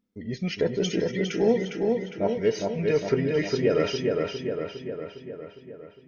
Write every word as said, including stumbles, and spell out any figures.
Wiesenstädtische Friedhof nach Westen der Friedrichswerder.